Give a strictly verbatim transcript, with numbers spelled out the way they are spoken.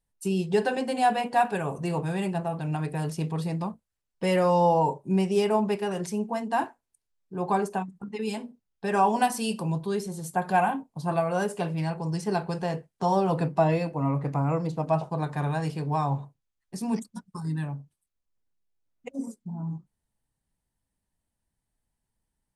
Sí, yo también tenía beca, pero digo, me hubiera encantado tener una beca del cien por ciento, pero me dieron beca del cincuenta, lo cual está bastante bien, pero aún así, como tú dices, está cara. O sea, la verdad es que al final, cuando hice la cuenta de todo lo que pagué, bueno, lo que pagaron mis papás por la carrera, dije, wow, es muchísimo dinero. Es-